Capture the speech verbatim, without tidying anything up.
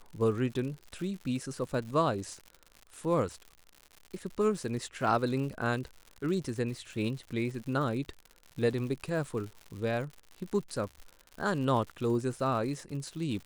were written three pieces of advice. First, if a person is traveling and reaches any strange place at night, let him be careful where he puts up and not close his eyes in sleep.